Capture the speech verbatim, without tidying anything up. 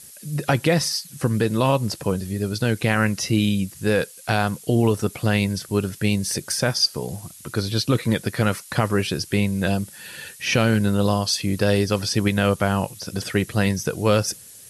I guess from bin Laden's point of view, there was no guarantee that um, all of the planes would have been successful, because just looking at the kind of coverage that's been um, shown in the last few days, obviously we know about the three planes that were